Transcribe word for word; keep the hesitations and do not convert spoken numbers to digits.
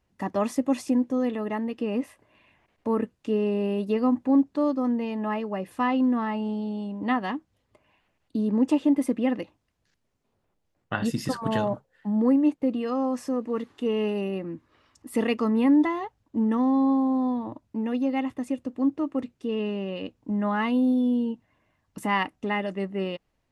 catorce por ciento de lo grande que es, porque llega un punto donde no hay wifi, no hay nada, y mucha gente se pierde. Ah, Y es sí, sí, he como escuchado. muy misterioso porque se recomienda no, no llegar hasta cierto punto porque no hay, o sea, claro, desde